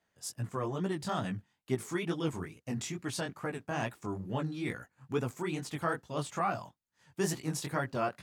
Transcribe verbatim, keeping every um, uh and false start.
And for a limited time, get free delivery and two percent credit back for one year with a free Instacart Plus trial. Visit instacart dot